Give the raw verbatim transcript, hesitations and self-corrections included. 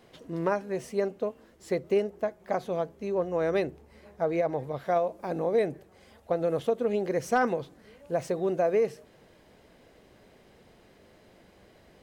más de ciento setenta casos activos nuevamente. Habíamos bajado a noventa. Cuando nosotros ingresamos la segunda vez